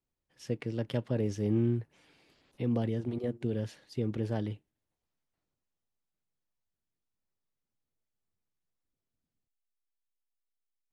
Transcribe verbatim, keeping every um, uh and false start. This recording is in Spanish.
Sé que es la que aparece en, en varias miniaturas, siempre sale.